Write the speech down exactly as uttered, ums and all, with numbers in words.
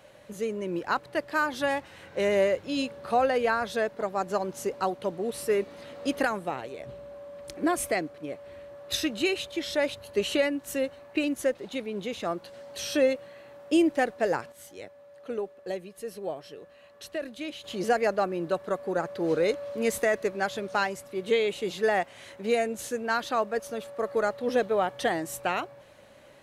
Między innymi aptekarze i kolejarze prowadzący autobusy i tramwaje. Następnie trzydzieści sześć tysięcy pięćset dziewięćdziesiąt trzy interpelacje klub Lewicy złożył. czterdzieści zawiadomień do prokuratury. Niestety w naszym państwie dzieje się źle, więc nasza obecność w prokuraturze była częsta.